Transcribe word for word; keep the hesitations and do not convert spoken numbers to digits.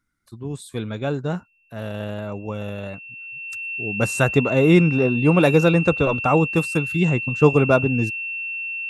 تدوس في المجال ده. آه و وبس هتبقى ايه، اليوم الاجازه اللي انت بتبقى متعود تفصل فيه هيكون شغل بقى بالنسبه